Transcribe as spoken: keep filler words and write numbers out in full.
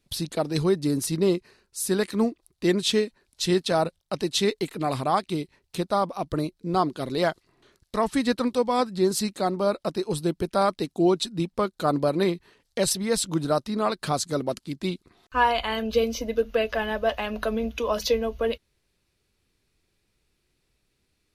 ਵਾਪਸੀ ਕਰਦੇ ਹੋਏ ਜੇਐਨਸੀ ਨੇ ਸਿਲਕ ਨੂੰ ਤਿੰਨ ਛੇ, ਛੇ ਚਾਰ ਅਤੇ ਛੇ ਇੱਕ ਨਾਲ ਹਰਾ ਕੇ ਖਿਤਾਬ ਆਪਣੇ ਨਾਮ ਕਰ ਲਿਆ। ਟਰਾਫੀ ਜਿੱਤਣ ਤੋਂ ਬਾਅਦ ਜੇਐਨਸੀ ਕਾਨਬਰ ਅਤੇ ਉਸਦੇ ਪਿਤਾ ਤੇ ਕੋਚ ਦੀਪਕ ਕਾਨਬਰ ਨੇ ਐਸ ਬੀ ਐਸ ਗੁਜਰਾਤੀ ਨਾਲ ਖਾਸ ਗੱਲਬਾਤ ਕੀਤੀ। Hi, I am Jaynsee Deepak Bhai Kanabar. I am coming to Australian Open